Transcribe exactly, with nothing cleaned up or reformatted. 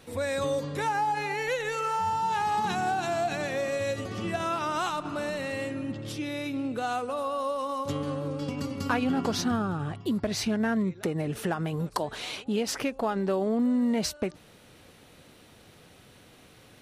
Feo que llamen chingalo. Hay una cosa impresionante en el flamenco, y es que cuando un espectáculo